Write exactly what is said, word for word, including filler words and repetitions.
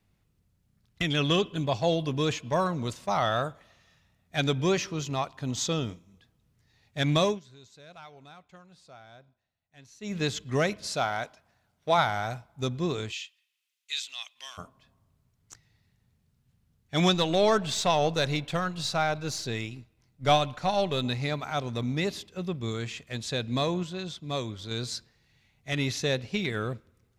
And he looked, and behold, the bush burned with fire, and the bush was not consumed. And Moses said, I will now turn aside and see this great sight, why the bush is not burnt. And when the Lord saw that he turned aside to see, God called unto him out of the midst of the bush and said, Moses, Moses. And he said, Here